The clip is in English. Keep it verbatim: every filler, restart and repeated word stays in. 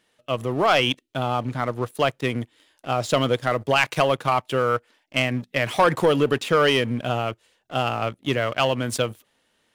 of the right, um, kind of reflecting uh, some of the kind of black helicopter and and hardcore libertarian, uh, uh, you know, elements of